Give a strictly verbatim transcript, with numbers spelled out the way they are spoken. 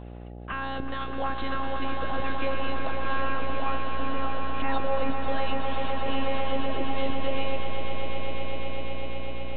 I'm not watching all these other games. I want to know Cowboys play in midday.